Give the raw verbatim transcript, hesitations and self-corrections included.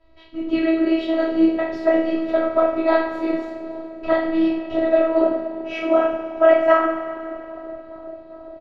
The deregulation of the expanding from the axis can be calibrated, sure, for example.